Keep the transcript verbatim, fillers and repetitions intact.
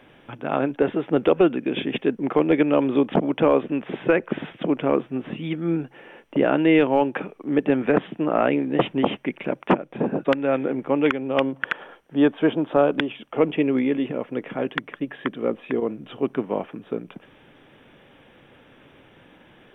Das ist eine doppelte Geschichte. Im Grunde genommen so zweitausendsechs, zweitausendsieben die Annäherung mit dem Westen eigentlich nicht geklappt hat, sondern im Grunde genommen wir zwischenzeitlich kontinuierlich auf eine kalte Kriegssituation zurückgeworfen sind.